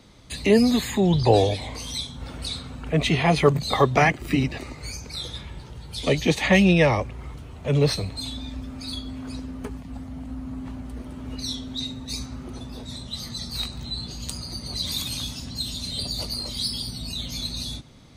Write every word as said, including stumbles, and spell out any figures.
in the food bowl, and she has her, her back feet like just hanging out. And listen.